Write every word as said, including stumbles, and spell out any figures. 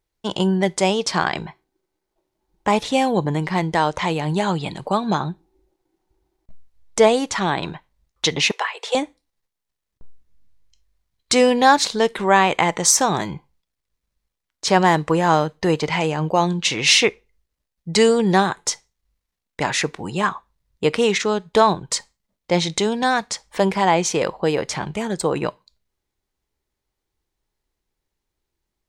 In the daytime. 白天我们能看到太阳耀眼的光芒。Daytime 指的是白天。Do not look right at the sun. 千万不要对着太阳光直视。Do not 表示不要，也可以说 don't， 但是 do not 分开来写会有强调的作用。